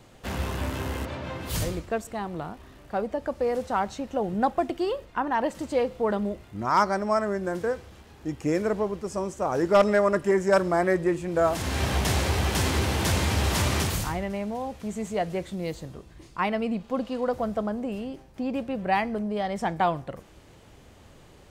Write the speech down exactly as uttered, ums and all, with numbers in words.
Liquor స్కామ్లా కవితక్క పేరు charge షీట్లో ఉన్నప్పటికీ ఆమెను అరెస్ట్ చేయకపోవడము. నాకు అనుమానం ఏంటంటే ఈ కేంద్ర ప్రభుత్వ సంస్థ అధికారులు ఏమన్నా కేసీఆర్ మేనేజ్ చేసిండా? ఆయననేమో పీసీసీ అధ్యక్షుని చేసిండ్రు. ఆయన మీద ఇప్పటికీ కూడా కొంతమంది టీడీపీ బ్రాండ్ ఉంది అనేసి అంటూ ఉంటారు.